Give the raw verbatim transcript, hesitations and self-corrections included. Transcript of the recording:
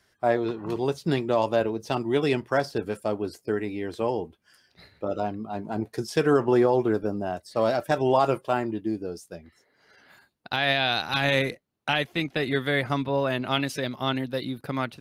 I was listening to all that. It would sound really impressive if I was thirty years old, but I'm I'm, I'm considerably older than that. So I've had a lot of time to do those things. I uh, I I think that you're very humble, and honestly, I'm honored that you've come out to